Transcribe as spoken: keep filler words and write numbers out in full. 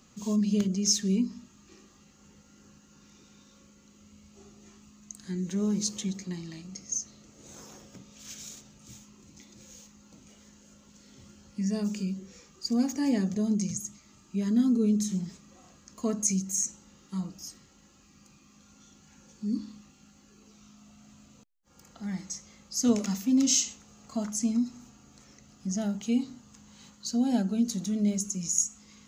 Come here this way and draw a straight line like this. Is that okay? So after you have done this, you are now going to cut it out. Hmm? Alright, so I finished cutting. Is that okay? So what you are going to do next is